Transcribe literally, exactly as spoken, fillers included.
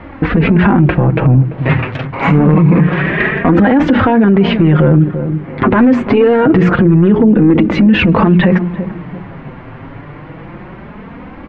beruflichen Verantwortung. Unsere erste Frage an dich wäre, wann ist dir Diskriminierung im medizinischen Kontext